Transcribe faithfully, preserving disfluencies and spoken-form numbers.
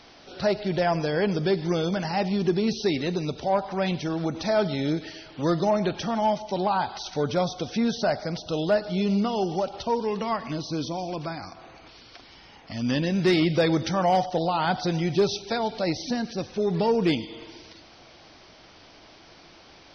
take you down there in the big room and have you to be seated, and the park ranger would tell you, we're going to turn off the lights for just a few seconds to let you know what total darkness is all about. And then indeed they would turn off the lights, and you just felt a sense of foreboding.